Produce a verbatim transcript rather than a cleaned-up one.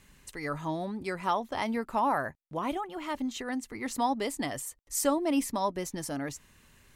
For your home, your health, and your car. Why don't you have insurance for your small business? So many small business owners